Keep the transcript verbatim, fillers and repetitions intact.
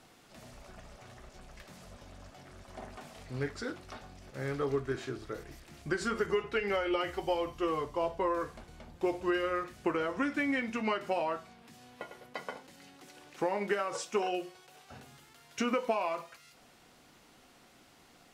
Mix it and our dish is ready. This is the good thing I like about uh, copper cookware. Put everything into my pot, from gas stove to the pot.